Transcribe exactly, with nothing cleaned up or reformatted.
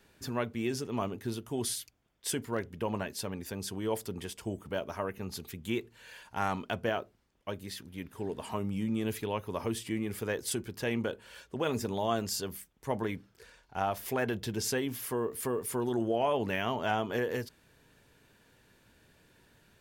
Rugby is at the moment, because of course Super Rugby dominates so many things, so we often just talk about the Hurricanes and forget um, about, I guess you'd call it the home union, if you like, or the host union for that super team. But the Wellington Lions have probably uh, flattered to deceive for, for, for a little while now. Um, it, it's